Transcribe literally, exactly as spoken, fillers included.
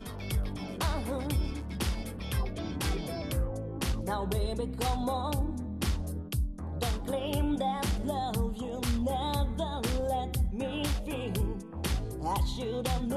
Uh-huh. Now baby, come on, don't claim that love you never let me feel. I should have known.